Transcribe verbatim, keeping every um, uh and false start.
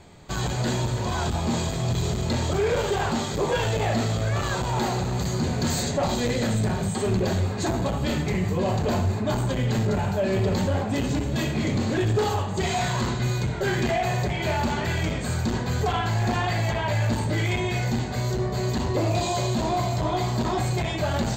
Ciampa figli, blocco, nostri fratelli, statici figli, ritorsia, rieti eyes, one night I am speed, oh, oh, oh, oh,